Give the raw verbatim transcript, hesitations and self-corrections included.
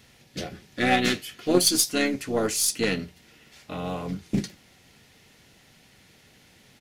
Yeah, and it's closest thing to our skin. Um,